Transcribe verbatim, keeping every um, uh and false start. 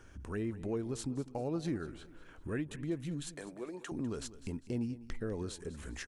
Brave boy listened with all his ears, ready to be of use and willing to enlist in any perilous adventure.